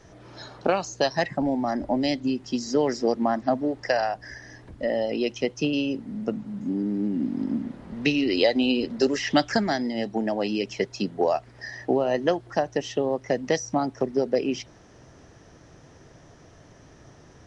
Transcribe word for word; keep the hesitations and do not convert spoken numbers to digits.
ڕاستە هەر هەمومان ئومێدێکی زۆر زۆرمان هەبوو کە یەکەتی ینی دروشمەکەمان نوێ بوونەوەی یەکەتی بووە و لەو کاتەشەوە کە دەستمان کردووە بە ئیش